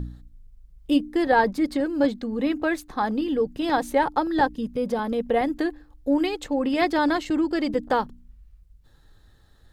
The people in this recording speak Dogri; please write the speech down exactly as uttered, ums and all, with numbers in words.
इक राज्य च मजदूरें पर स्थानी लोकें आसेआ हमला कीते जाने परैंत्त उ'नें छोड़ियै जाना शुरू करी दित्ता।